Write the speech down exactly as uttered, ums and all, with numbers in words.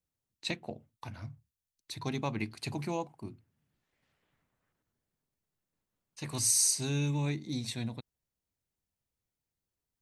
チェコかな。チェコリパブリック、チェコ共和国。チェコすごい印象に残っ